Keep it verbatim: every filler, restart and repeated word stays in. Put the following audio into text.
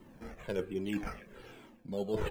kind of unique mobile